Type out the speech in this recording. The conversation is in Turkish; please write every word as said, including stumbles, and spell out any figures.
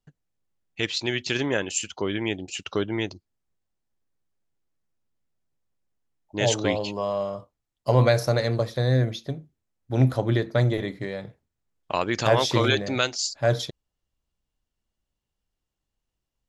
Hepsini bitirdim yani. Süt koydum yedim. Süt koydum yedim. Allah Nesquik. Allah. Ama ben sana en başta ne demiştim? Bunu kabul etmen gerekiyor yani. Abi Her tamam kabul ettim şeyinle. ben. s- Her şey.